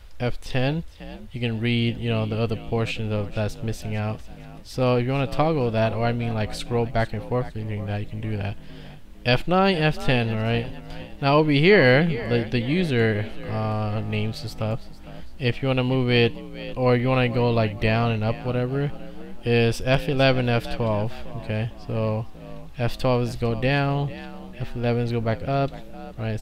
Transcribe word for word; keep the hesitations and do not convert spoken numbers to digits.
F ten, you can read, you know, the other portions of that's missing out. So if you want to toggle that, or I mean like scroll back and forth doing that, you can do that. F nine, F ten, alright. Now over here, the, the user uh, names and stuff, if you want to move it, or you want to go like down and up, whatever, is F eleven, F twelve. Okay, so F twelve is go down, F eleven is go back up, right?